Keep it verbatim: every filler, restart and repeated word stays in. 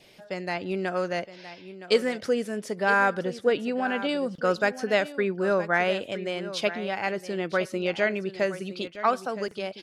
and that you know that isn't pleasing to God, but it's what you want to do. It goes back to that free will, right? And then checking your attitude, embracing your journey, because you can also look at